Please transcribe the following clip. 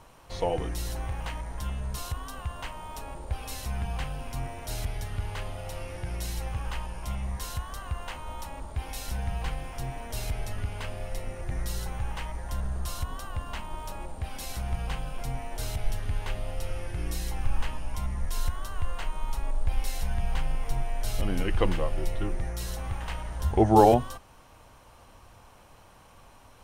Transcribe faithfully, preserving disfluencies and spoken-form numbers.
solid. I mean, it comes out good too. Overall,